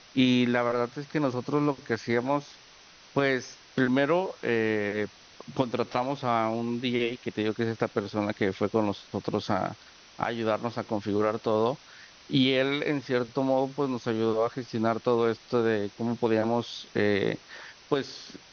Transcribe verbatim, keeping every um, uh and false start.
y la verdad es que nosotros lo que hacíamos, pues primero eh, contratamos a un D J que te digo que es esta persona que fue con nosotros a, a ayudarnos a configurar todo. Y él, en cierto modo, pues nos ayudó a gestionar todo esto de cómo podíamos, eh, pues,